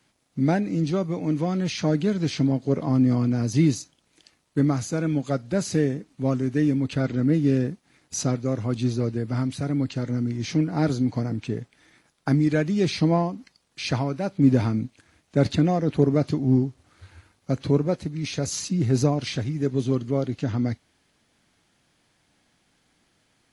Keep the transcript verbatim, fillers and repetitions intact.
من اینجا به عنوان شاگرد شما قرآنیان عزیز به محضر مقدس والده مکرمه سردار حاجی زاده و همسر مکرمه ایشون عرض میکنم که امیرعلی شما شهادت میدهم در کنار تربت او و تربت بیش از سی هزار شهید بزرگواری که همه